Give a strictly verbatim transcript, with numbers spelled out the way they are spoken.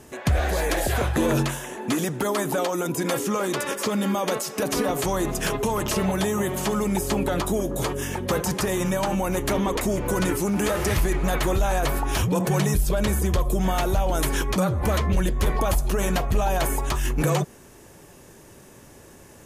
Nilibewenza olonzine Floyd Soni maba chitachi avoid Poetry mu lyric fulu nisunga nkuku Patite ineomone kama kuku Nivundu ya David na Goliath Wa police wanizi wakuma allowance Backpack muli paper spray na pliers Nga